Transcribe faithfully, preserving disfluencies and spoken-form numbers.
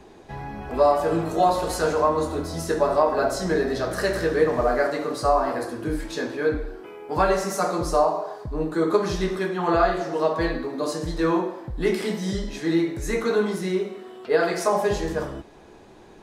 On va faire une croix sur Sergio Ramos Totti, c'est pas grave, la team elle est déjà très très belle, on va la garder comme ça, il reste deux FUT Champions. On va laisser ça comme ça. Donc euh, comme je l'ai prévenu en live, je vous le rappelle, donc dans cette vidéo, les crédits, je vais les économiser et avec ça en fait je vais faire